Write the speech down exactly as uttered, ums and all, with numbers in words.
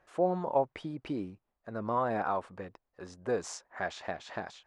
Form of P P in the Maya alphabet is this hash hash hash.